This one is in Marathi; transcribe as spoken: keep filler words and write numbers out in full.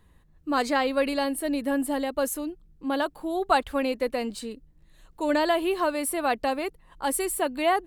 माझ्या आई वडिलांचं निधन झाल्यापासून मला खूप आठवण येते त्यांची. कोणालाही हवेसे वाटावेत असे सगळ्यात